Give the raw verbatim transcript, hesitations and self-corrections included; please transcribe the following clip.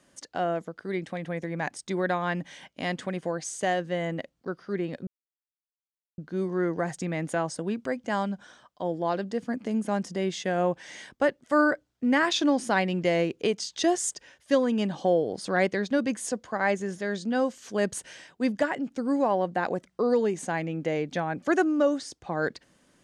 of Recruiting twenty twenty-three, Matt Stewart on, and twenty-four seven recruiting guru Rusty Mansell. So we break down a lot of different things on today's show. But for National Signing Day, it's just filling in holes, right? There's no big surprises. There's no flips. We've gotten through all of that with early signing day, John, for the most part.